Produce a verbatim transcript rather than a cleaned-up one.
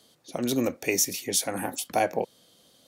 So I'm just going to paste it here so I don't have to type all.